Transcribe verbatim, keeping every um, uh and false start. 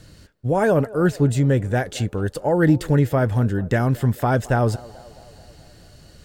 Why on earth would you make that cheaper? It's already twenty-five hundred dollars, down from five thousand dollars.